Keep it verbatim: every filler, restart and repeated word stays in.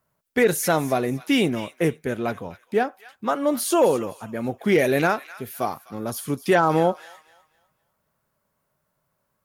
per San Valentino e per la coppia, ma non solo, abbiamo qui Elena che fa, non la sfruttiamo?